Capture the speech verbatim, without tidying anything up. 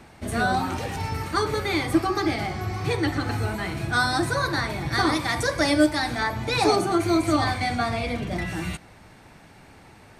じゃああんまねそこまで変な感覚はない。ああそうなんや。あなんかちょっと エム 感があってそうそうそうそう違うメンバーがいるみたいな感じ。